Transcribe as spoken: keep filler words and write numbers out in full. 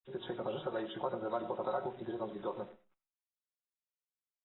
Wszyscy trzej towarzysze za jej przykładem zerwali po tataraków i gryząc wilgotne